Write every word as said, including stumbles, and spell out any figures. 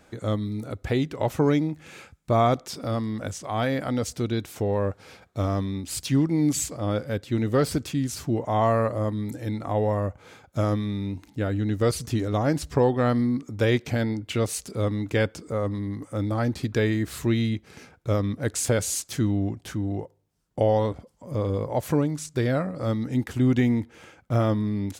um, a paid offering. But um, as I understood it, for um, students uh, at universities who are um, in our um, yeah, University Alliance program, they can just um, get um, a ninety day free um, access to to all uh, offerings there, um, including um,